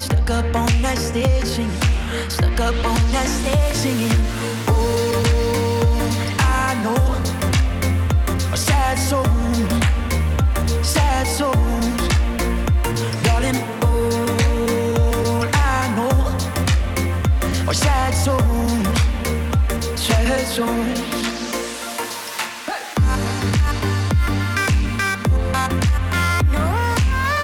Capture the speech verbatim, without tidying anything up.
Stuck up on that stage singing, stuck up on that stage singing. Oh, I know a sad soul, sad souls, darling. Oh, I know a sad soul, sad souls.